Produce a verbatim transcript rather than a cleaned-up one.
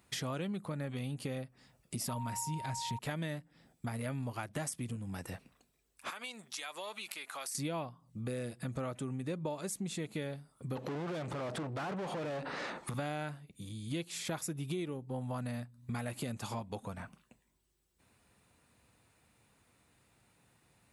اشاره میکنه به این که عیسی مسیح از شکم مریم مقدس بیرون اومده. همین جوابی که کاسیا به امپراتور میده باعث میشه که به غرور امپراتور بر بخوره و یک شخص دیگه رو به عنوان ملکه انتخاب بکنه.